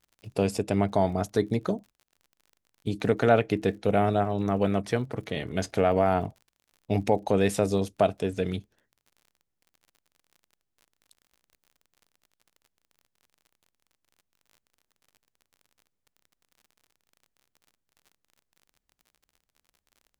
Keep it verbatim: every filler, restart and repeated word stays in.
y todo este tema como más técnico. Y creo que la arquitectura era una buena opción porque mezclaba un poco de esas dos partes de mí.